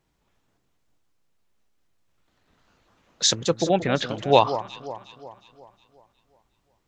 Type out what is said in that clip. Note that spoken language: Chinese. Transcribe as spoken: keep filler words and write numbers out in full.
什么叫不公平的程度啊？